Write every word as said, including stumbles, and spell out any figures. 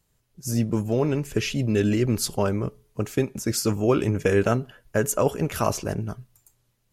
Sie bewohnen verschiedene Lebensräume und finden sich sowohl in Wäldern als auch in Grasländern.